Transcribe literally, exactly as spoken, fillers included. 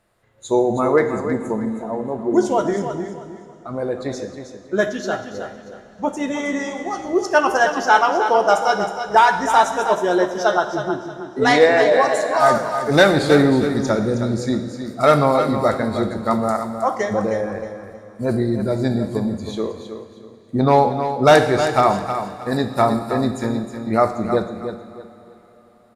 So my work is big for me. I will not go. Which one do you do? I'm an electrician. Electrician. Yeah. But in, in, in, what, which kind of electrician? I want to understand it, that this aspect of your electrician that you do. Like, yeah, like what's I, let me show you picture, then you see. I don't know if I can show to camera. Okay. But uh, maybe it doesn't need for me to show. You know, life is calm. Anytime, anything, you have to get.